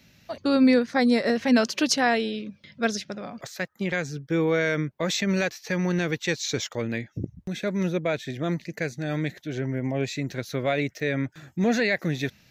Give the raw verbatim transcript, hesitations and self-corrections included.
Były miłe, fajnie, fajne odczucia i bardzo się podobało. Ostatni raz byłem osiem lat temu na wycieczce szkolnej. Musiałbym zobaczyć. Mam kilka znajomych, którzy by może się interesowali tym. Może jakąś dziewczynę.